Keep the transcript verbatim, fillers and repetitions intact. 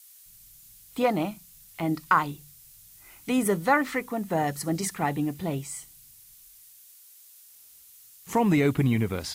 Tiene and hay. These are very frequent verbs when describing a place. From the Open Universe.